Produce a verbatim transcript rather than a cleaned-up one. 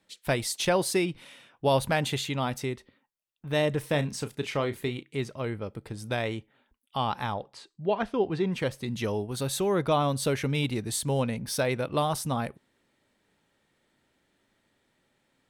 face Chelsea, whilst Manchester United, their defence of the trophy is over because they are out. What I thought was interesting, Joel, was I saw a guy on social media this morning say that last night